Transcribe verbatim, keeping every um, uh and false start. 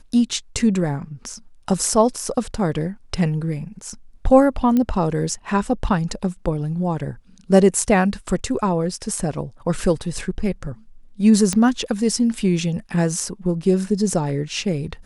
each two drachms. Of salts of tartar, ten grains. Pour upon the powders half a pint of boiling water. Let it stand for two hours to settle, or filter through paper. Use as much of this infusion as will give the desired shade.